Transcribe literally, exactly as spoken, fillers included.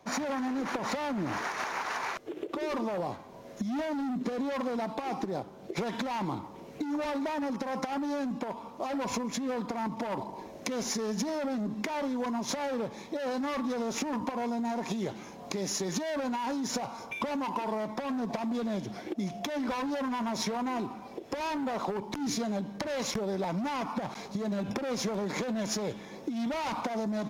Hicieron en estos años. Córdoba y el interior de la patria reclaman igualdad en el tratamiento a los subsidios del transporte, que se lleven Cari y Buenos Aires de norte y de sur para la energía, que se lleven a I S A como corresponde también ellos, y que el gobierno nacional ponga justicia en el precio de las naftas y en el precio del G N C, y basta de meter